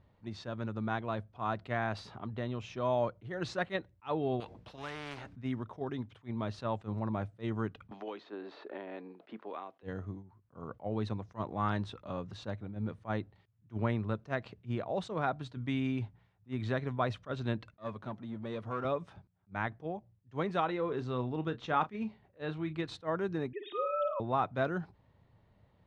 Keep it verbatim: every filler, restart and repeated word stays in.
seventy-seven of the Mag Life podcast. I'm Daniel Shaw. Here in a second, I will play the recording between myself and one of my favorite voices and people out there who are always on the front lines of the Second Amendment fight, Dwayne Liptak. He also happens to be the executive vice president of a company you may have heard of, Magpul. Dwayne's audio is a little bit choppy as we get started, and it gets a lot better.